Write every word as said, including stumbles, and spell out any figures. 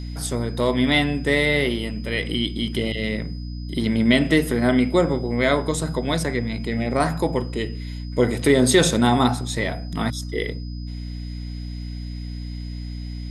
sobre todo mi mente y, entre, y, y que y mi mente frenar mi cuerpo, porque hago cosas como esa que me, que me rasco porque, porque estoy ansioso, nada más. O sea, no es que